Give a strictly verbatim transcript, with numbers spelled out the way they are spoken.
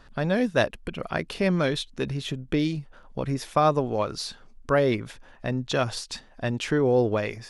I know that, but I care most that he should be what his father was, brave and just and true always.